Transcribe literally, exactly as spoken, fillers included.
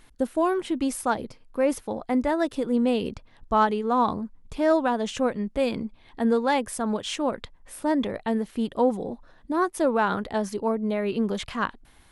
The form should be slight, graceful, and delicately made, body long, tail rather short and thin, and the legs somewhat short, slender, and the feet oval, not so round as the ordinary English cat.